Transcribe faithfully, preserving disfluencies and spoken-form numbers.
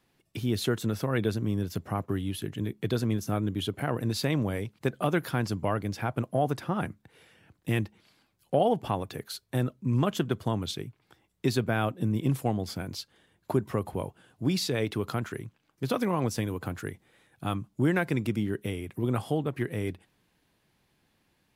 he asserts an authority doesn't mean that it's a proper usage, and it, it doesn't mean it's not an abuse of power, in the same way that other kinds of bargains happen all the time. And all of politics and much of diplomacy is about, in the informal sense, quid pro quo. We say to a country, there's nothing wrong with saying to a country, um, we're not going to give you your aid. We're going to hold up your aid